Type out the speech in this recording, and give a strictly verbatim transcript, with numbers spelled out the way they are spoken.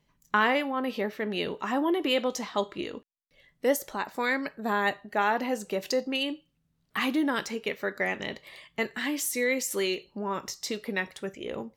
I want to hear from you. I want to be able to help you. This platform that God has gifted me, I do not take it for granted, and I seriously want to connect with you.